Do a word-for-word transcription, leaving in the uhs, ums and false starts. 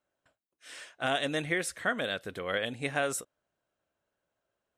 Uh, and then here's Kermit at the door, and he has